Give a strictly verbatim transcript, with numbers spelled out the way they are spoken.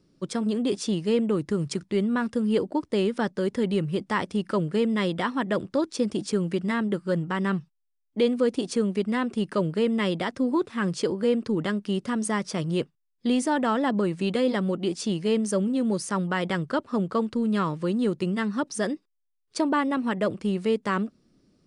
một trong những địa chỉ game đổi thưởng trực tuyến mang thương hiệu quốc tế và tới thời điểm hiện tại thì cổng game này đã hoạt động tốt trên thị trường Việt Nam được gần ba năm. Đến với thị trường Việt Nam thì cổng game này đã thu hút hàng triệu game thủ đăng ký tham gia trải nghiệm. Lý do đó là bởi vì đây là một địa chỉ game giống như một sòng bài đẳng cấp Hồng Kông thu nhỏ với nhiều tính năng hấp dẫn. Trong ba năm hoạt động thì V tám